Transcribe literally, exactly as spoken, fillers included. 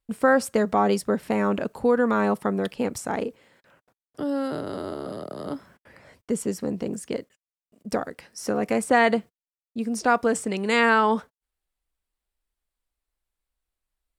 First, their bodies were found a quarter mile from their campsite. Uh, this is when things get dark. So like I said, you can stop listening now.